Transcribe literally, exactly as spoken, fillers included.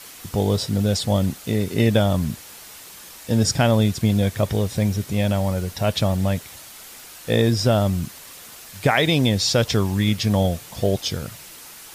people listen to this one. It, it um, and this kind of leads me into a couple of things at the end I wanted to touch on. Like, is um, guiding is such a regional culture.